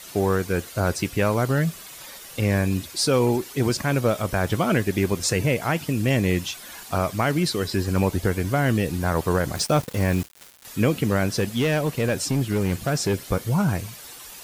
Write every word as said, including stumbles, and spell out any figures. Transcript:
for the uh, T P L library. And so it was kind of a, a badge of honor to be able to say, hey, I can manage uh, my resources in a multi-threaded environment and not overwrite my stuff. And Note came around and said, yeah, okay, that seems really impressive, but why?